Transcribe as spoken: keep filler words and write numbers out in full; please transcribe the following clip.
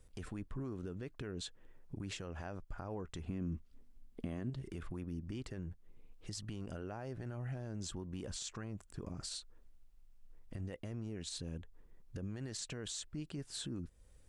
If we prove the victors, we shall have power to him. And if we be beaten, his being alive in our hands will be a strength to us. And the emirs said, The minister speaketh sooth.